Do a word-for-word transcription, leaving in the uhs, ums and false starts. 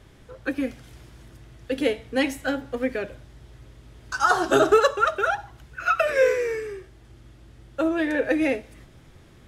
Okay. Okay, next up. Oh my god. Oh, oh my god, okay.